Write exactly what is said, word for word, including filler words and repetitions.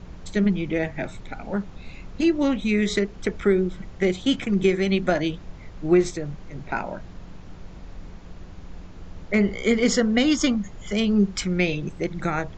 and you don't have power, he will use it to prove that he can give anybody wisdom and power. And it is an amazing thing to me that God